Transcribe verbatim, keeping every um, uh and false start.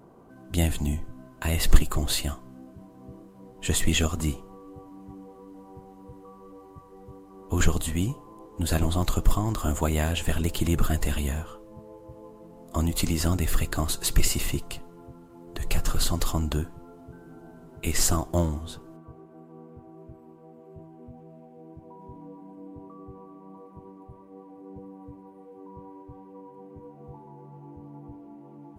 Bienvenue à Esprit Conscient. Je suis Jordi. Aujourd'hui, nous allons entreprendre un voyage vers l'équilibre intérieur en utilisant des fréquences spécifiques de quatre cent trente-deux et cent onze.